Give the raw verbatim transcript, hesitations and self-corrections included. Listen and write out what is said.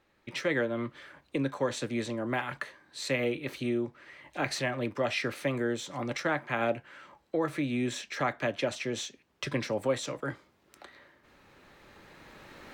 trigger them in the course of using your Mac. Say if you accidentally brush your fingers on the trackpad, or if you use trackpad gestures to control VoiceOver.